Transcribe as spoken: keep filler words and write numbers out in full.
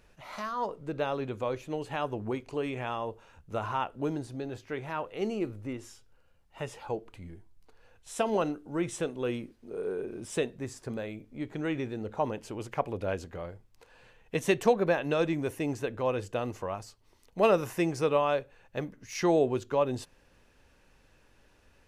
How the daily devotionals, how the weekly, how the Heart Women's Ministry, how any of this has helped you. Someone recently uh, sent this to me. You can read it in the comments. It was a couple of days ago. It said, talk about noting the things that God has done for us. One of the things that I am sure was God in